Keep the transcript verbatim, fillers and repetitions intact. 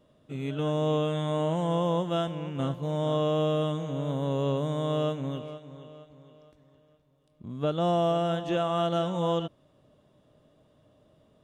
والنهار ولا جعله